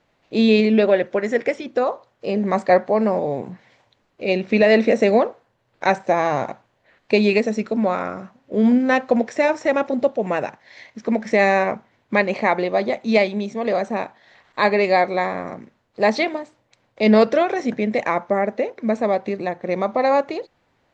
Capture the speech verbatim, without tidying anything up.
Y luego le pones el quesito, el mascarpone o el Philadelphia según, hasta que llegues así como a una, como que sea, se llama punto pomada. Es como que sea manejable, vaya, y ahí mismo le vas a agregar la, las yemas. En otro recipiente aparte vas a batir la crema para batir